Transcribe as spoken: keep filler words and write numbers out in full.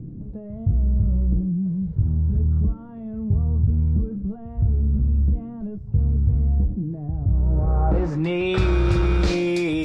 His knee.